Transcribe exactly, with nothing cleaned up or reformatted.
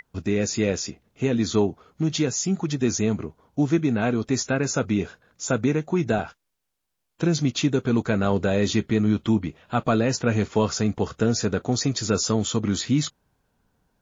D S S, realizou, no dia cinco de dezembro, o webinário Testar é Saber, Saber é Cuidar. Transmitida pelo canal da E G P no YouTube, a palestra reforça a importância da conscientização sobre os riscos